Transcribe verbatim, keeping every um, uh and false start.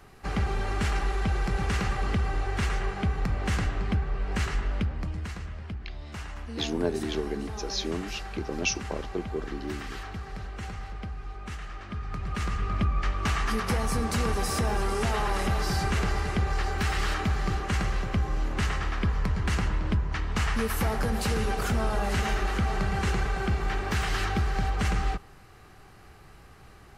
És una de les organitzacions que dona suport al correllenge.